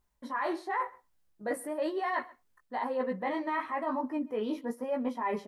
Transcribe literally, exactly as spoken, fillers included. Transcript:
مش عايشة، بس هي، لا هي بتبان انها حاجة ممكن تعيش بس هي مش عايشة.